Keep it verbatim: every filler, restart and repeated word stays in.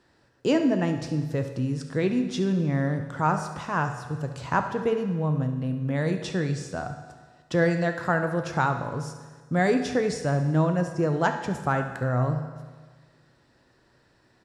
In the nineteen fifties, Grady Junior crossed paths with a captivating woman named Mary Teresa during their carnival travels. Mary Teresa, known as the Electrified Girl,